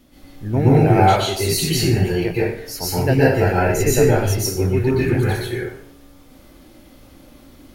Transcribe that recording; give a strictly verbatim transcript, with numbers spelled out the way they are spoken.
L'onde large et subcylindrique sont bilatérales et s'élargissent au niveau de l'ouverture.